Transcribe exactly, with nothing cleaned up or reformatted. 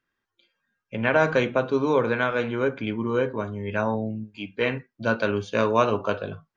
Enarak aipatu du ordenagailuek liburuek baino iraungipen data luzeagoa daukatela.